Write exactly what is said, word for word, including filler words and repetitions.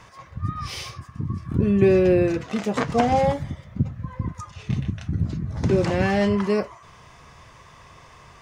le Peter Pan, Donald,